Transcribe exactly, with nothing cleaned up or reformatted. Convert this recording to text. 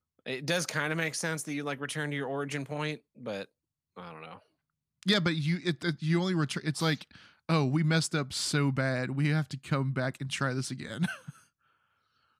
It does kind of make sense that you like return to your origin point, but I don't know. Yeah, but you it, it you only return. It's like, oh, we messed up so bad, we have to come back and try this again.